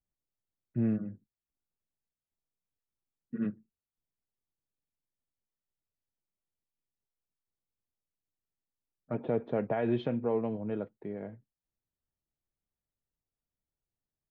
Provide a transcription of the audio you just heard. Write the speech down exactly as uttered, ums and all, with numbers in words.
हम्म। हम्म। अच्छा अच्छा, digestion problem होने लगती है।